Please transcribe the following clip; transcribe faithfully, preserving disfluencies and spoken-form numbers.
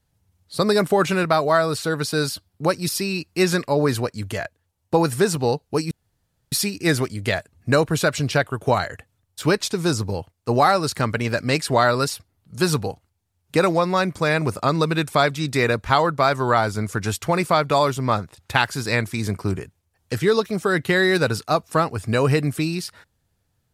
Something unfortunate about wireless services, what you see isn't always what you get. But with Visible, what you see is what you get. No perception check required. Switch to Visible, the wireless company that makes wireless visible. Get a one-line plan with unlimited five G data powered by Verizon for just twenty-five dollars a month, taxes and fees included. If you're looking for a carrier that is upfront with no hidden fees,